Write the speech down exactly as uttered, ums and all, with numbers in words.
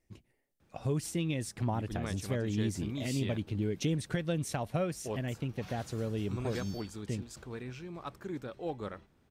hosting is commoditized. It's very easy. Anybody can do it. James Cridland self-hosts, and I think that that's a really important thing.